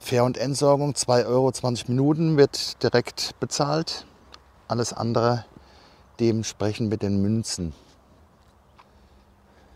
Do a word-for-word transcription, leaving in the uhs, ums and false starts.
Fähr- und Entsorgung zwei Euro zwanzig Minuten wird direkt bezahlt. Alles andere dementsprechend mit den Münzen.